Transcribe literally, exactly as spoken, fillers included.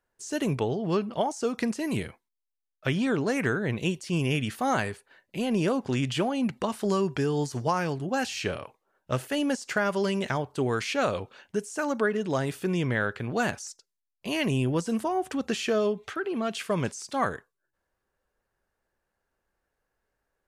Sitting Bull would also continue. A year later, in eighteen eighty-five, Annie Oakley joined Buffalo Bill's Wild West Show, a famous traveling outdoor show that celebrated life in the American West. Annie was involved with the show pretty much from its start.